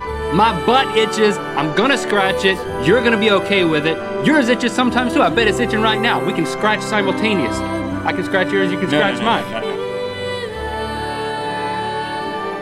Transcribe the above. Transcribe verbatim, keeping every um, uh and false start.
My butt itches, I'm gonna scratch it, you're gonna be okay with it. Yours itches sometimes too, I bet it's itching right now. We can scratch simultaneously. I can scratch yours, you can no, scratch no, no, mine. No, no, no.